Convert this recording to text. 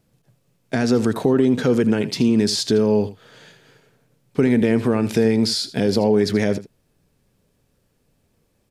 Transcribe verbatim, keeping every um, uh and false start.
As of recording, COVID nineteen is still putting a damper on things. As always, we have